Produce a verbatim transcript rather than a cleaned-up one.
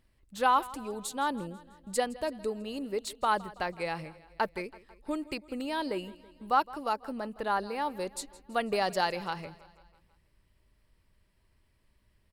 Draft ਯੋਜਨਾ ਨੂੰ ਜਨਤਕ ਡੋਮੇਨ ਵਿੱਚ ਪਾ ਦਿੱਤਾ ਗਿਆ ਹੈ ਅਤੇ ਹੁਣ ਟਿੱਪਣੀਆਂ ਲਈ ਵੱਖ ਵੱਖ ਮੰਤਰਾਲਿਆਂ ਵਿੱਚ ਵੰਡਿਆ ਜਾ ਰਿਹਾ ਹੈ।